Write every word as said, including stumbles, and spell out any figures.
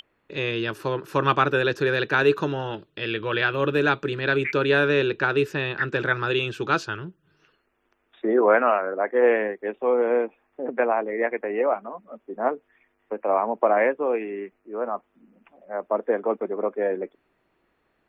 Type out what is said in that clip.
Eh, ya for, forma parte de la historia del Cádiz como el goleador de la primera victoria del Cádiz en, ante el Real Madrid en su casa, ¿no? Sí, bueno, la verdad que, que eso es de las alegrías que te lleva, ¿no? Al final, pues trabajamos para eso y, y bueno, aparte del golpe, yo creo que el equipo